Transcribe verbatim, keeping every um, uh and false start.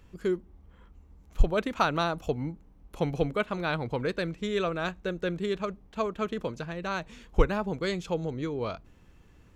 คือผมว่าที่ผ่านมาผมผมผมก็ทำงานของผมได้เต็มที่แล้วนะเต็มเต็มที่เท่าเท่าเท่าที่ผมจะให้ได้หัวหน้าผมก็ยังชมผมอยู่อ่ะ